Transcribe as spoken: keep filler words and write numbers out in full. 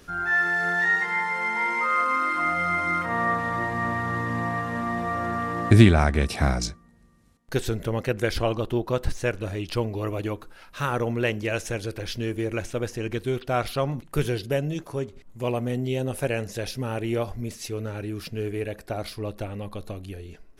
Világegyház. Köszöntöm a kedves hallgatókat, Szerdahelyi Csongor vagyok. Három lengyel szerzetes nővér lesz a beszélgető társam. Közös bennük, hogy valamennyien a Ferences Mária Misszionárius Nővérek Társulatának a tagjai.